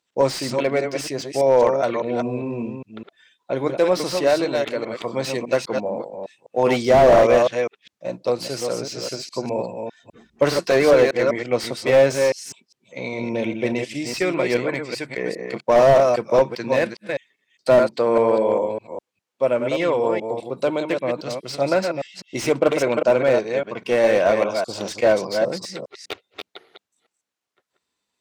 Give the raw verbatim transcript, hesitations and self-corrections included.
o simplemente si es por algún, algún tema social en el que a lo mejor me sienta como orillado a ver. Entonces a veces es como, por eso te digo de que mi filosofía es en el beneficio, el mayor beneficio que, que, pueda, que pueda obtener, tanto para mí o conjuntamente con otras personas, y siempre preguntarme de por qué hago las cosas que hago, ¿sabes?